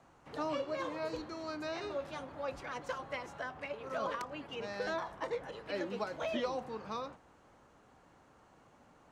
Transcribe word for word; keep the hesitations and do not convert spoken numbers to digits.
Tony, what the hell you doing, man? That little young boy trying to talk that stuff, man. You know how we get it, huh? You hey, we about to pee off on, huh?